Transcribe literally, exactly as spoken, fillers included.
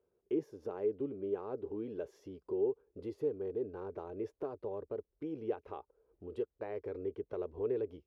اس زائد المیعاد ہوئی لسی کو جسے میں نے نادانستہ طور پر پی لیا تھا مجھے قے کرنے کی طلب ہونے لگی۔